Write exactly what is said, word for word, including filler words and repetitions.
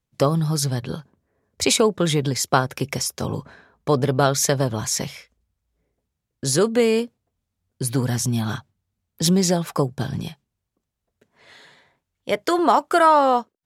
Tón ho zvedl. Přišoupl židli zpátky ke stolu. Podrbal se ve vlasech. Zuby, zdůraznila. Zmizel v koupelně. Je tu mokro,